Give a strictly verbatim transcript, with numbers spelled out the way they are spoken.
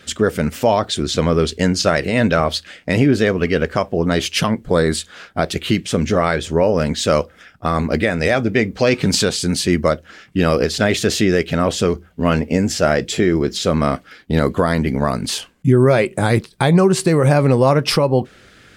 Griffin Fox with some of those inside handoffs, and he was able to get a couple of nice chunk plays uh, to keep some drives rolling. So, um, again, they have the big play consistency, but, you know, it's nice to see they can also run inside, too, with some, uh, you know, grinding runs. You're right. I, I noticed they were having a lot of trouble